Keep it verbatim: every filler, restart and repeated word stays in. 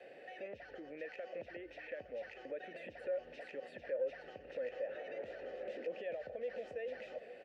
Prêt, que vous n'êtes pas complet chaque mois. On voit tout de suite ça sur superhot point F R. Ok, alors premier conseil,